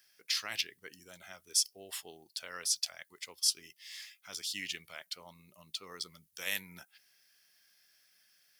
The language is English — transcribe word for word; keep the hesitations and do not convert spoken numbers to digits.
but tragic that you then have this awful terrorist attack, which obviously has a huge impact on, on tourism. And then